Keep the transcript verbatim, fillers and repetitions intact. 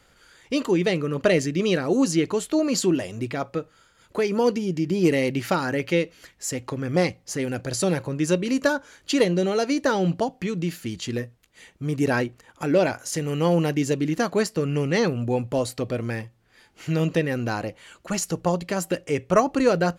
in cui vengono presi di mira usi e costumi sull'handicap. Quei modi di dire e di fare che, se come me sei una persona con disabilità, ci rendono la vita un po' più difficile. Mi dirai, allora se non ho una disabilità questo non è un buon posto per me. Non te ne andare, questo podcast è proprio adatto